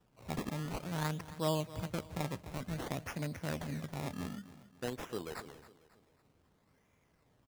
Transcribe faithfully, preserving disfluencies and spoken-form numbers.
around the role of public-private partnerships in encouraging development. Thanks for listening.